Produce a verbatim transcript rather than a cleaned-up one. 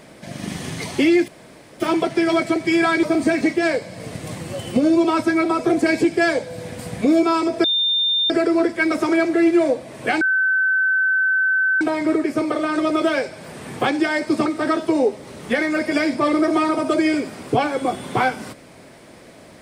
ഈ സാമ്പത്തിക വർഷം തീരാനും ശേഷിക്കെ മൂന്ന് മാസങ്ങൾ മാത്രം ശേഷിക്കെ മൂന്നാമത്തെ ഗഡു കൊടുക്കേണ്ട സമയം കഴിഞ്ഞു. രണ്ടാം ഗഡു ഡിസംബറിലാണ് വന്നത്. പഞ്ചായത്ത് സം തകർത്തു. ജനങ്ങൾക്ക് ലൈഫ് ഭവന നിർമ്മാണ പദ്ധതിയിൽ